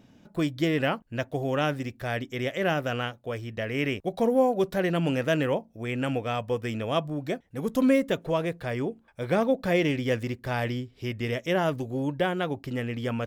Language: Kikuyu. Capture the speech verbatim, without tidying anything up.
kũingĩrĩra na kũhũra thirikari ĩrĩa ĩrathana kwa ihinda rĩrĩ. Gũkorwo gũtarĩ na mũng'ethanĩro wĩna mũgambo thĩinĩ wa mbunge nĩ gũtũmĩte kwage kayũ ga gũkaĩrĩria thirikari hĩndĩ ĩrĩa ĩrathugunda na gũkinyanĩria